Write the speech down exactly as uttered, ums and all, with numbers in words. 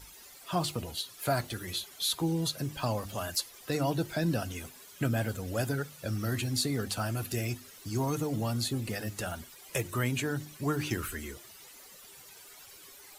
Hospitals, factories, schools, and power plants, they all depend on you. No matter the weather, emergency, or time of day, you're the ones who get it done. At Grainger, we're here for you.